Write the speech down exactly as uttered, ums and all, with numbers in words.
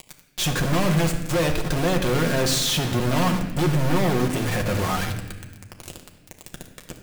She could not have read the letter as she did not even know it had arrived.